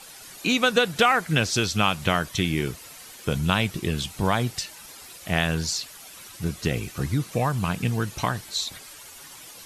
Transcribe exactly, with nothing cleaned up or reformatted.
Even the darkness is not dark to you. The night is bright as the day, for you form my inward parts.